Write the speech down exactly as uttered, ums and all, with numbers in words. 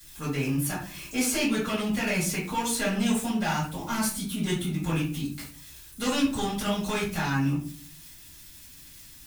giurisprudenza e segue con interesse corsi al neofondato Institut d'études politiques, dove incontra un coetaneo.